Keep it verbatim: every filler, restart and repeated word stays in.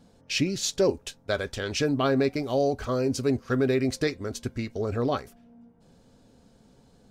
She stoked that attention by making all kinds of incriminating statements to people in her life.